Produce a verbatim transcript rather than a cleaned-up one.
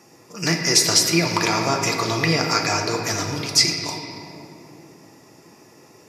Ne estas tiom grava ekonomia agado en la municipo.